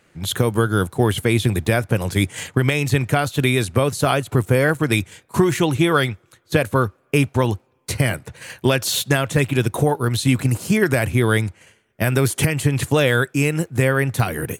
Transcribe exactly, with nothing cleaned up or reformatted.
Kohberger, of course, facing the death penalty, remains in custody as both sides prepare for the crucial hearing set for April tenth. Let's now take you to the courtroom so you can hear that hearing and those tensions flare in their entirety.